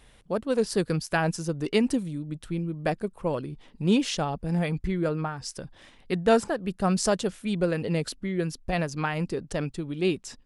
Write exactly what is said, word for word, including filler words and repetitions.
What were the circumstances of the interview between Rebecca Crawley, knee sharp, and her imperial master? It does not become such a feeble and inexperienced pen as mine to attempt to relate.